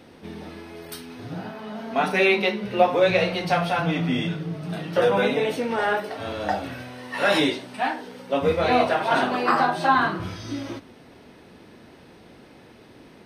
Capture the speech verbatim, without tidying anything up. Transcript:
Mas teh logonya kayak kecap Sunway. Coba ini sih mas. Lagi? Hah? Logonya kayak kecap Sun. Kecap Sun.